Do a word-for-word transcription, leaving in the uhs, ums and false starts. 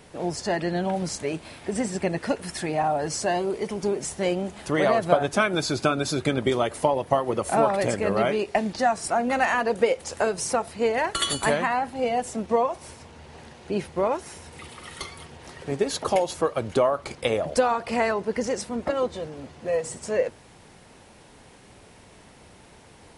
all stirred in enormously, because this is going to cook for three hours, so it'll do its thing. Three whatever. hours. By the time this is done, this is going to be like fall apart with a fork oh, it's tender, going right? To be, and just, I'm going to add a bit of stuff here. Okay. I have here some broth, beef broth. I mean, this calls for a dark ale. Dark ale, because it's from Belgium, this. It's a